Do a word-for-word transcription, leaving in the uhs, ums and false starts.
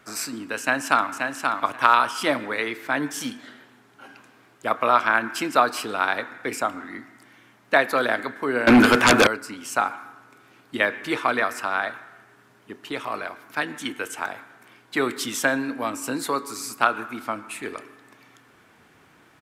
只是你的山上，山上把它献为燔祭。亚伯拉罕清早起来，背上驴，带着两个仆人和他的儿子以撒，也劈好了柴，也劈好了燔祭的柴，就起身往神所指示他的地方去了。